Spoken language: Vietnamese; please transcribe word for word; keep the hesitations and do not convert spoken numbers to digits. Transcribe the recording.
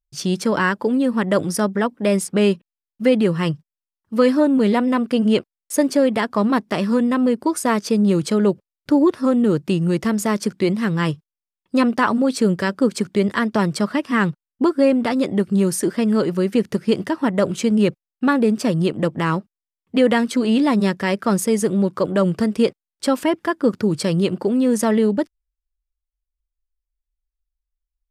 trí châu Á cũng như hoạt động do Blockdance bê vê điều hành. Với hơn mười lăm năm kinh nghiệm, sân chơi đã có mặt tại hơn năm mươi quốc gia trên nhiều châu lục, thu hút hơn nửa tỷ người tham gia trực tuyến hàng ngày. Nhằm tạo môi trường cá cược trực tuyến an toàn cho khách hàng, Book Game đã nhận được nhiều sự khen ngợi với việc thực hiện các hoạt động chuyên nghiệp, mang đến trải nghiệm độc đáo. Điều đáng chú ý là nhà cái còn xây dựng một cộng đồng thân thiện, cho phép các cược thủ trải nghiệm cũng như giao lưu bất